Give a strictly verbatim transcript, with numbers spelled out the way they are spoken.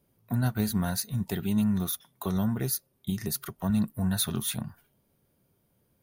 Una vez más intervienen los Colombres y les proponen una solución.